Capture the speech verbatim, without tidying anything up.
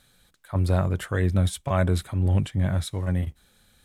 comes out of the trees. No spiders come launching at us or any